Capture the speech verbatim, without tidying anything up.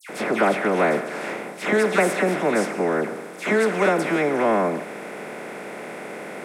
about your life. Here's my sinfulness, Lord. Here's what I'm doing wrong.